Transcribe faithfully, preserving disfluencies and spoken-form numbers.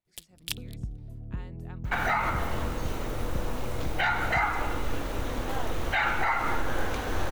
seven years, and um,